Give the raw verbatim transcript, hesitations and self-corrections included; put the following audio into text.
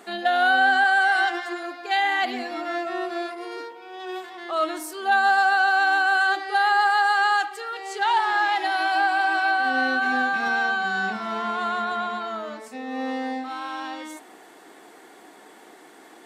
Love to get you on a slow boat to China.